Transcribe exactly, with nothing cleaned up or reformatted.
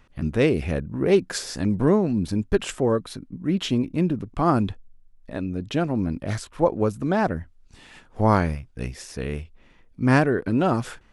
and they had rakes and brooms and pitchforks reaching into the pond. And the gentleman asked what was the matter. "Why," they say, "matter enough.